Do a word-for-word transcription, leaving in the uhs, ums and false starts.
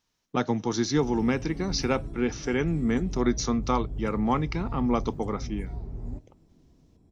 La composició volumètrica serà preferentment horitzontal i harmònica amb la topografia.